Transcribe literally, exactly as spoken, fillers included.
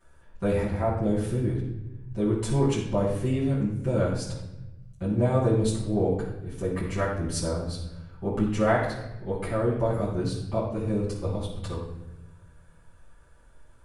They had had no food. They were tortured by fever and thirst, and now they must walk, if they could drag themselves, or be dragged or carried by others up the hill to the hospital.